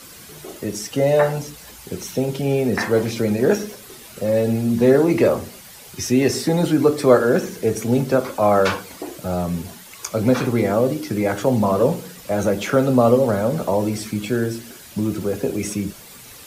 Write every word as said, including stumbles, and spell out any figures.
It scans, it's thinking, it's registering the Earth, and there we go. You see, as soon as we look to our Earth, it's linked up our um, augmented reality to the actual model. As I turn the model around, all these features moved with it. We see